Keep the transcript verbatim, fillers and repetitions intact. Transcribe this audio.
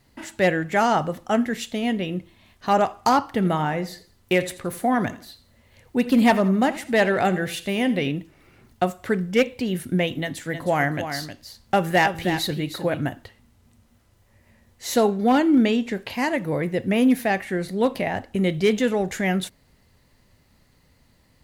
much better job of understanding how to optimize its performance. We can have a much better understanding of predictive maintenance requirements, requirements of that of piece that of piece equipment. Of so one major category that manufacturers look at in a digital transformation